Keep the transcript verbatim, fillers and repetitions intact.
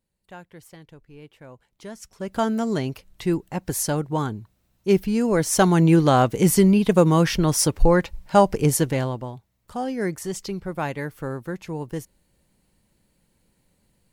Doctor Santopietro, just click on the link to episode one. If you or someone you love is in need of emotional support, help is available. Call your existing provider for a virtual visit.